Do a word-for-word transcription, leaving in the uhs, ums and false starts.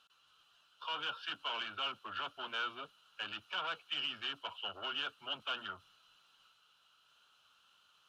Traversée par les Alpes japonaises, elle est caractérisée par son relief montagneux.